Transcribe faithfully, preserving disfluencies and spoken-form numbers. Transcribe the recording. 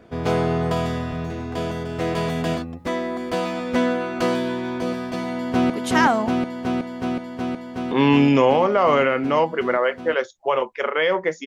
¿Escuchado? Mm, No, la verdad, no, primera vez que les, bueno, creo que sí